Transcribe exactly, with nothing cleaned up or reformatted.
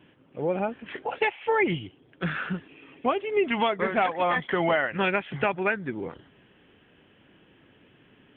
What happened? What's it free? Why do you need to work this out while I'm still wearing it? No, that's a double-ended one.